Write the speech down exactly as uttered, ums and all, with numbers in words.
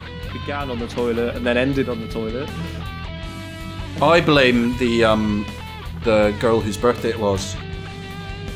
began on the toilet and then ended on the toilet. I blame the um, the girl whose birthday it was.